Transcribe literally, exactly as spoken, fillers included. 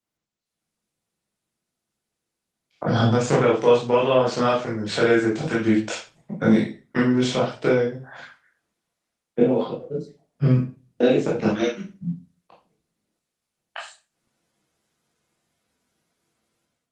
انا عن نفسي مجربتهاش بره عشان عارف ان مش هلاقي زي بتاعت البيت. يعني مش محتاج. حلو خالص. مم. كيف كمان.